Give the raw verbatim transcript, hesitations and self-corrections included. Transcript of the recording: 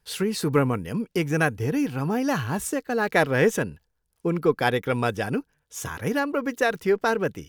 श्री सुब्रमण्यम एकजना धेरै रमाइला हास्य कलाकार रहेछन्। उनको कार्यक्रममा जानु साह्रै राम्रो विचार थियो, पार्वती।